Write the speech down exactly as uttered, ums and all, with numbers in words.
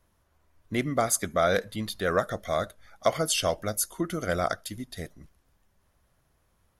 Neben Basketball dient der Rucker Park auch als Schauplatz kultureller Aktivitäten.